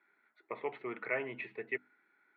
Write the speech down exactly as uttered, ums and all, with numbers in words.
способствует крайней частоте